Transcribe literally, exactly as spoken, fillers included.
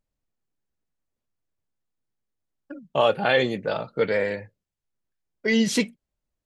아, 다행이다. 그래. 의식